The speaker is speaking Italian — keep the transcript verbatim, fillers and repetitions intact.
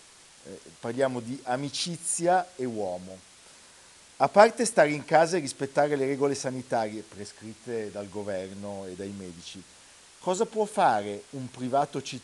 eh, parliamo di amicizia e uomo. A parte stare in casa e rispettare le regole sanitarie prescritte dal governo e dai medici, cosa può fare un privato cittadino